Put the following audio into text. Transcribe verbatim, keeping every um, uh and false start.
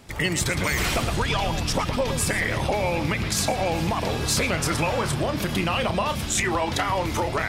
Instantly, the pre-owned truckload sale. All makes, all models. Payments as low as one hundred fifty-nine dollars a month. Zero down program.